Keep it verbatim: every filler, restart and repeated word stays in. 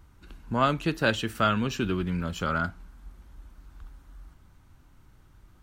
ما هم که تشریف فرما شده بودیم ناچارن.